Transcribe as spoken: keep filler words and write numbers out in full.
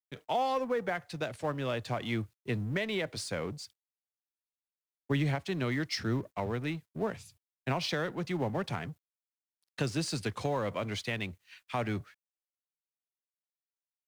all the way back to that formula I taught you in many episodes, where you have to know your true hourly worth. And I'll share it with you one more time, because this is the core of understanding how to